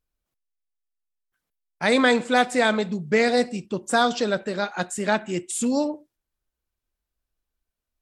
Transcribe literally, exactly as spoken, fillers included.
האם האינפלציה המדוברת היא תוצר של עצירת ייצור?